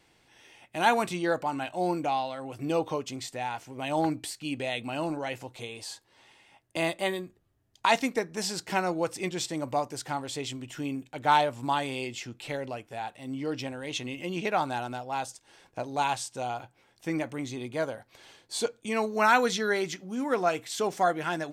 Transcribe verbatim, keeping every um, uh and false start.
And I went to Europe on my own dollar with no coaching staff, with my own ski bag, my own rifle case. And, and I think that this is kind of what's interesting about this conversation between a guy of my age who cared like that and your generation. And you hit on that on that last that last uh, thing that brings you together. So, you know, when I was your age, we were like so far behind that